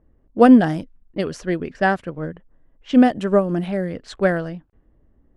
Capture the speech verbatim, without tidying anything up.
One night, it was three weeks afterward, she met Jerome and Harriet squarely.